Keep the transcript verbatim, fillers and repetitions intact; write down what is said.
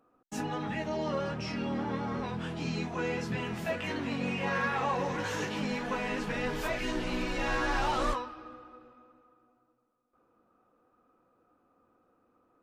In the middle of June, he always been faking me out. He always been faking me out.